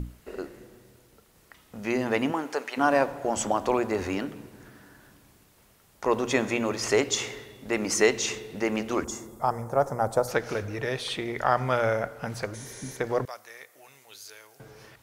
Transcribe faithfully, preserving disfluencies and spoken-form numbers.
venim în întâmpinarea consumatorului de vin, producem vinuri seci, demiseci, demidulci. Am intrat în această clădire și am înțeles, este vorba de un muzeu